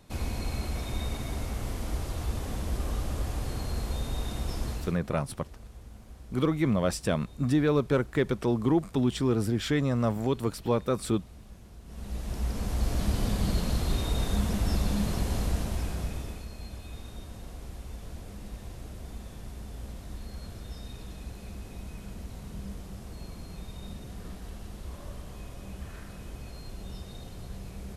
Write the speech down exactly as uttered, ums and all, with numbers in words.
Транспорт. К другим новостям. Developer Capital Group получил разрешение на ввод в эксплуатацию